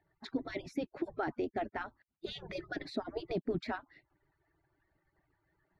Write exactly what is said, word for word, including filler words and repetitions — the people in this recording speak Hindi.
राजकुमारी से खूब बातें करता। एक दिन मनुस्वामी ने पूछा,